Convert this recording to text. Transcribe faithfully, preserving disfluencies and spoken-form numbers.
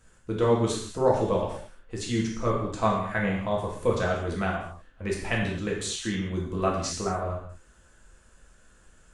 The dog was throttled off, his huge purple tongue hanging half a foot out of his mouth, and his pendant lips streaming with bloody slaver.